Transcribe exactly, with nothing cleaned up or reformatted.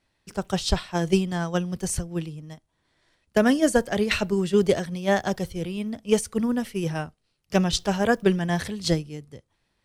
التقى الشحاذين والمتسولين. تميزت أريحة بوجود أغنياء كثيرين يسكنون فيها، كما اشتهرت بالمناخ الجيد.